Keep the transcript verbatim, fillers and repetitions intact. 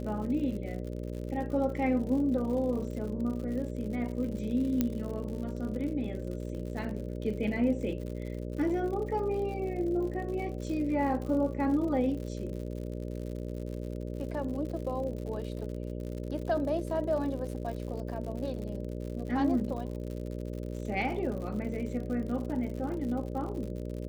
baunilha pra colocar em algum doce, alguma coisa assim, né? Pudim ou alguma sobremesa, assim, sabe? Que tem na receita. Mas eu nunca me, nunca me ative a colocar no leite. Fica muito bom o gosto. E também, sabe onde você pode colocar baunilha? No panetone. Ah, sério? Mas aí você põe no panetone, no pão?